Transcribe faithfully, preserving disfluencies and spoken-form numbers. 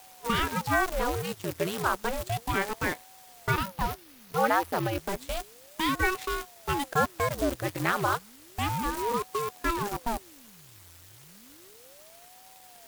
પાંચ હજાર નવ ની ચૂંટણીમાં પણ જીત્યા હતા, પરંતુ થોડા સમય પછી તે વર્ષે હેલિકોપ્ટર દુર્ઘટનામાં તેમનું મૃત્યુ થયું હતું.